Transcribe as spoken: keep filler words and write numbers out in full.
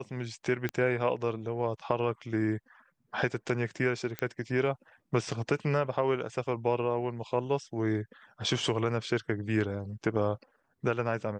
الماجستير بتاعي هقدر اللي هو اتحرك لحتت تانية كتيرة، شركات كتيرة. بس خطتي ان انا بحاول اسافر بره اول ما اخلص واشوف شغلانة في شركة كبيرة، يعني تبقى ده اللي انا عايز اعمله.